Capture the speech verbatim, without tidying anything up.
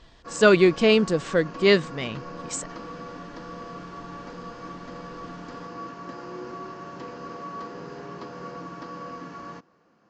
So you came to forgive me, he said.